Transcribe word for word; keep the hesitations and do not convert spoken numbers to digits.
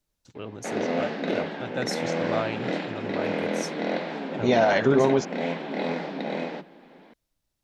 illnesses, but, you know, that that's just the mind, you know, the mind gets, you know, Yeah, everyone was